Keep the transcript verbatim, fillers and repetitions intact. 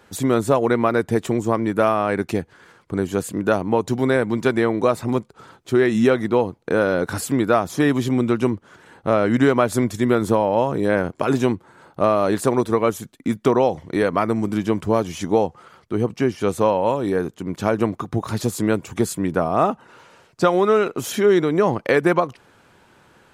웃으면서 오랜만에 대청소합니다. 이렇게 보내주셨습니다. 뭐 두 분의 문자 내용과 사뭇 저의 이야기도 예, 같습니다. 수해 입으신 분들 좀 어, 위로의 말씀 드리면서 예, 빨리 좀 어, 일상으로 들어갈 수 있도록 예, 많은 분들이 좀 도와주시고 또 협조해 주셔서 예, 좀 잘 좀 극복하셨으면 좋겠습니다. 자, 오늘 수요일은요 에데박